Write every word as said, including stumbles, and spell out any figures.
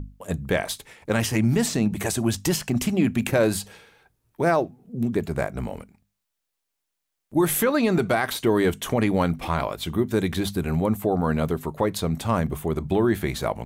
at best. And I say missing because it was discontinued because, well, we'll get to that in a moment. We're filling in the backstory of twenty-one Pilots, a group that existed in one form or another for quite some time before the Blurryface album